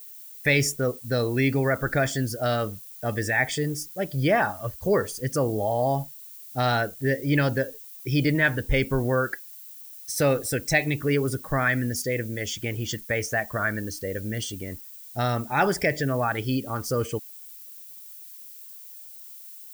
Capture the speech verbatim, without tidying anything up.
face the, the legal repercussions of, of his actions? Like, yeah, of course. It's a law. Uh, the, you know, the he didn't have the paperwork. So so technically it was a crime in the state of Michigan. He should face that crime in the state of Michigan. Um, I was catching a lot of heat on social